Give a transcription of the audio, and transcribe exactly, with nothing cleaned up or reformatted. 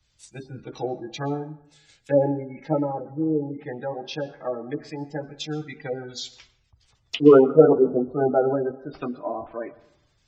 This is the cold return. Then we come out of here and we can double check our mixing temperature because we're incredibly concerned. By the way, the system's off, right?